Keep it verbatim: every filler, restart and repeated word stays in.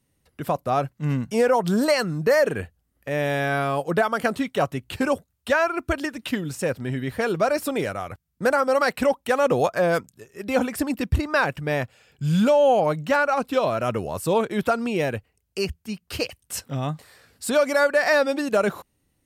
Du fattar. Mm. I en rad länder eh, och där man kan tycka att det krockar på ett lite kul sätt med hur vi själva resonerar. Men det här med de här krockarna då, eh, det har liksom inte primärt med lagar att göra då alltså, utan mer etikett. Uh-huh. Så jag grävde även vidare